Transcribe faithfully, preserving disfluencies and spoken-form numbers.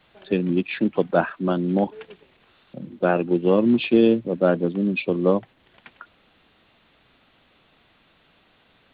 ترم یکشون تا بهمن ماه برگزار میشه و بعد از اون انشالله